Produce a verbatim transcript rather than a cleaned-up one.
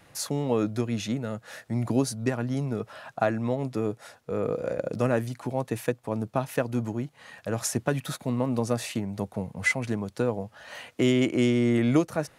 sont d'origine. Hein. Une grosse berline allemande euh, dans la vie courante est faite pour ne pas faire de bruit. Alors, ce n'est pas du tout ce qu'on demande dans un film. Donc, on, on change les moteurs. On... Et, et l'autre aspect